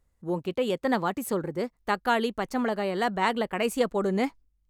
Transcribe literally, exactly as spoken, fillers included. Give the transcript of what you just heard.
உன்கிட்ட எத்தன வாட்டி சொல்றது, தக்காளி, பச்ச மிளகாய் எல்லாம் பேக்ல கடைசியா போடுன்னு.